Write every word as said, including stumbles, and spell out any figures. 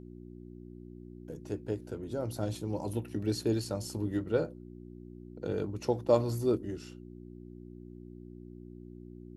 E, pek tabii canım. Sen şimdi bu azot gübresi verirsen, sıvı gübre, e, bu çok daha hızlı büyür.